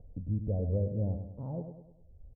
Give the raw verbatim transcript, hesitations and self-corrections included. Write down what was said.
deep dive right now. I